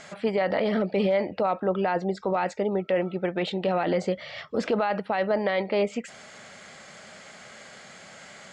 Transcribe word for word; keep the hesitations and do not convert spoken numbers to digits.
काफ़ी ज़्यादा यहाँ पे हैं, तो आप लोग लाजमी इसको वाच करें मिड टर्म की प्रिपरेशन के हवाले से। उसके बाद फाइव वन नाइन का ये सिक्स